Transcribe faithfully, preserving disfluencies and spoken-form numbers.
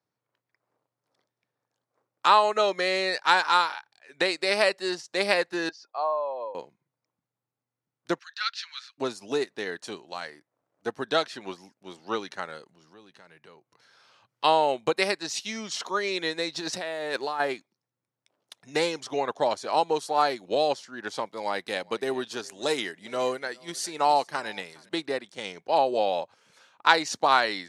I don't know, man. I, I they they had this they had this um the production was was lit there too. Like the production was was really kind of was really kind of dope. Um, but they had this huge screen and they just had like names going across it, almost like Wall Street or something like that. But they were just layered, you know. And uh, you've seen all kind of names: Big Daddy Kane, Paul Wall, Ice Spice,